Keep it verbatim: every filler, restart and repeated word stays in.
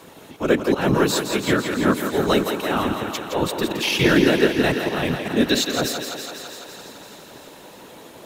What a glamorous figure in your full-length gown, which boasted a sheer netted neckline and a distress.